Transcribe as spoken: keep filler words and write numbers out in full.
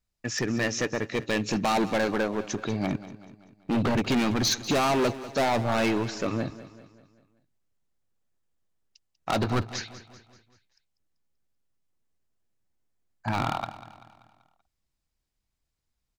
सिर में ऐसे करके पेंसिल, बाल बड़े बड़े हो चुके हैं। वो घर की मेमोरीज क्या लगता है भाई उस समय, अद्भुत। हाँ